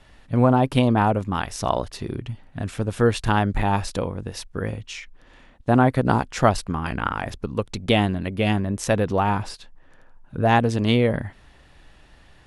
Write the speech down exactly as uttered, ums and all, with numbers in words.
And when I came out of my solitude, and for the first time passed over this bridge, then I could not trust mine eyes, but looked again and again, and said at last, "That is an ear."